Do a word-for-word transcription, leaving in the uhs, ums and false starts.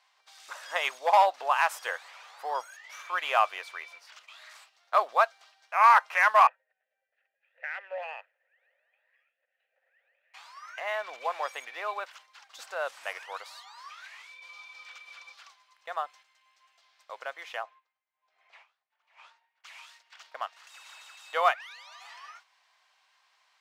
A wall blaster, for pretty obvious reasons. Oh, what? Ah, camera! Camera! And one more thing to deal with, just a Megatortoise. Come on. Open up your shell. Come on. Do it!